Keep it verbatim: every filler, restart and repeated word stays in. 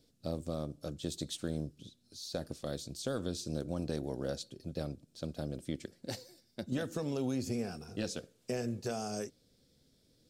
of, um, of just extreme sacrifice and service, and that one day we'll rest down sometime in the future. You're from Louisiana. Yes, sir. And uh,